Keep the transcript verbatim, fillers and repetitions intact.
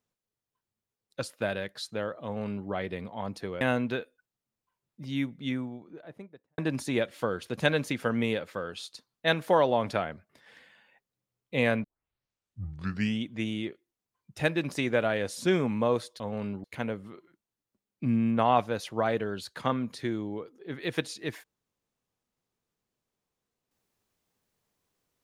aesthetics, their own writing onto it. And you, you, I think the tendency at first, the tendency for me at first, and for a long time, and the the tendency that I assume most own kind of novice writers come to, if, if it's if